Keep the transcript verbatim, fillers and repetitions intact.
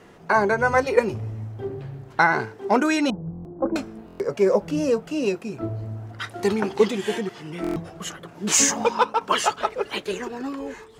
Ah, dah nak balik dah ni. Ah, on the way ni. Okey. Okey, okey, okey, okey. Termin, continue, continue. Bos, bos, bos. Ay, tira mo na.